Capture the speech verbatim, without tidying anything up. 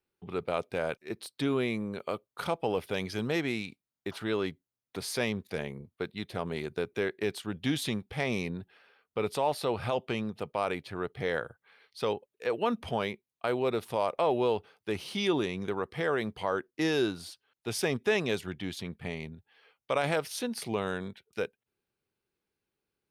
bit about that. It's doing a couple of things, and maybe it's really the same thing, but you tell me that there it's reducing pain, but it's also helping the body to repair. So at one point, I would have thought, oh, well, the healing, the repairing part is the same thing as reducing pain. But I have since learned that